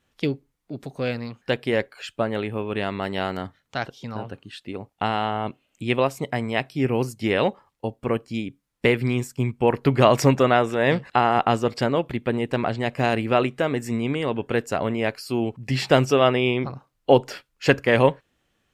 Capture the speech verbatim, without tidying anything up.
Taký upokojený. Taký, jak Španieli hovoria maňána. Taký, no. Taký štýl. A je vlastne aj nejaký rozdiel oproti pevninským Portugalcom, to nazvem, a Azorčanov, prípadne je tam až nejaká rivalita medzi nimi, lebo predsa oni, ak sú dištancovaní ano. od všetkého.